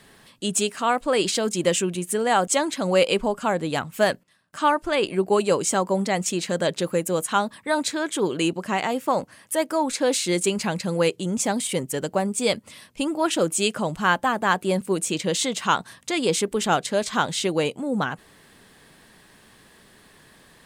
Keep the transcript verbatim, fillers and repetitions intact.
以及 CarPlay 收集的数据资料将成为 Apple Car 的养分。CarPlay 如果有效攻占汽车的智慧座舱，让车主离不开 iPhone， 在购车时经常成为影响选择的关键。苹果手机恐怕大大颠覆汽车市场，这也是不少车厂视为木马。